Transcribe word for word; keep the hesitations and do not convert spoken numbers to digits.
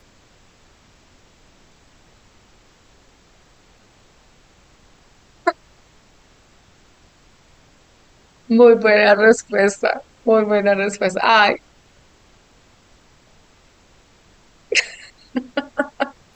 Muy buena respuesta. Muy buena respuesta. Ay,